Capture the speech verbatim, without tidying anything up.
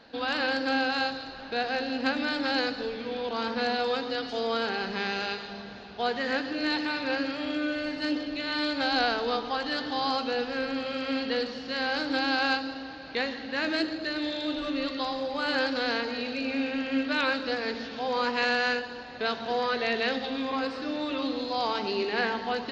فألهمها فجورها وتقواها قد أفلح من زكاها وقد خاب من دساها كذبت ثمود بطغواها إذ انبعث أشقاها فقال لهم رسول الله ناقة